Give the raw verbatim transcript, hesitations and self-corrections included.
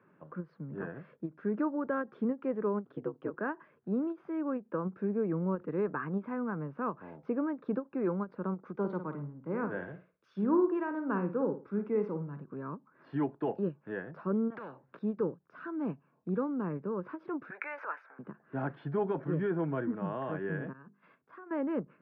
그렇습니다. 예. 이 불교보다 뒤늦게 들어온 기독교가 이미 쓰이고 있던 불교 용어들을 많이 사용하면서 어. 지금은 기독교 용어처럼 굳어져 버렸는데요. 네. 지옥이라는 말도 불교에서 온 말이고요. 지옥도? 예. 예. 전도, 기도, 참회 이런 말도 사실은 불교에서 왔습니다. 야, 기도가 불교에서 예. 온 말이구나. 그렇습니다. 예. 참회는